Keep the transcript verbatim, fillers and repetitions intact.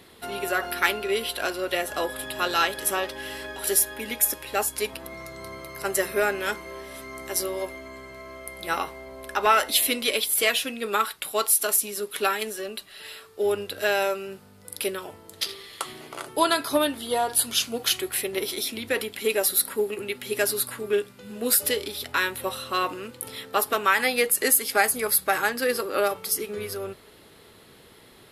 Wie gesagt, kein Gewicht, also der ist auch total leicht. Ist halt auch das billigste Plastik. Kannst ja hören, ne? Also, ja. Aber ich finde die echt sehr schön gemacht, trotz dass sie so klein sind. Und, ähm, genau. Und dann kommen wir zum Schmuckstück, finde ich. Ich liebe die Pegasus-Kugel und die Pegasus-Kugel musste ich einfach haben. Was bei meiner jetzt ist, ich weiß nicht, ob es bei allen so ist oder ob das irgendwie so ein